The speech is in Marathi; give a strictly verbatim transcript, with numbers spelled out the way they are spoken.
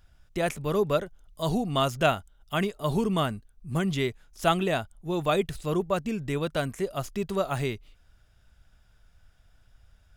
त्याचबरोबर अहू माझदा आणि अहुरमान म्हणजे चांगल्या व वाईट स्वरूपातील देवतांचे अस्तित्व आहे.